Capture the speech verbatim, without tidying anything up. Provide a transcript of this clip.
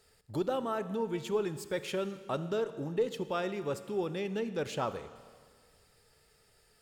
ગુદામાર્ગનું visual inspection અંદર ઊંડે છુપાયેલી વસ્તુઓને નહીં દર્શાવે.